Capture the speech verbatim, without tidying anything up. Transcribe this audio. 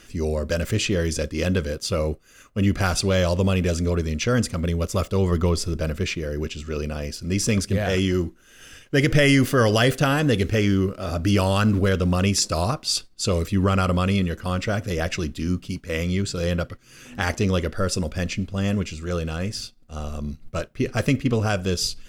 your beneficiaries at the end of it. So when you pass away, all the money doesn't go to the insurance company. What's left over goes to the beneficiary, which is really nice. And these things can yeah. pay you, they can pay you for a lifetime. They can pay you uh, beyond where the money stops. So if you run out of money in your contract, they actually do keep paying you. So they end up acting like a personal pension plan, which is really nice. Um, but I think people have this